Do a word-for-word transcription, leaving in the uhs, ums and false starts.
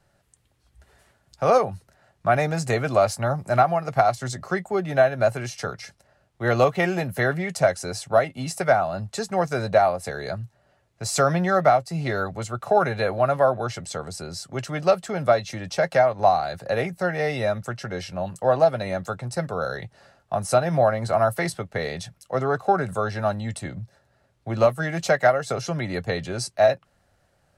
Hello, my name is David Lessner, and I'm one of the pastors at Creekwood United Methodist Church. We are located in Fairview, Texas, right east of Allen, just north of the Dallas area. The sermon you're about to hear was recorded at one of our worship services, which we'd love to invite you to check out live at eight thirty a.m. for traditional or eleven a.m. for contemporary on Sunday mornings on our Facebook page or the recorded version on YouTube. We'd love for you to check out our social media pages at